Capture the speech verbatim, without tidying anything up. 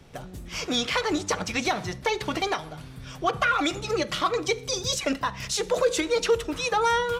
你看看你长这个样子，呆头呆脑的。我大名鼎鼎的唐人街第一钱太是不会随便求土地的啦。